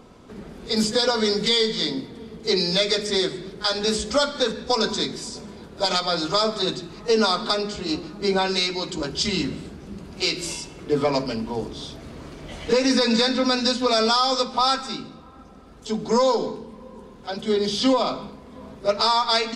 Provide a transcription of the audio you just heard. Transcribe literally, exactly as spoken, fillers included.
instead of engaging in negative and destructive politics that have resulted in our country being unable to achieve its development goals. Ladies and gentlemen, this will allow the party to grow and to ensure that our ideas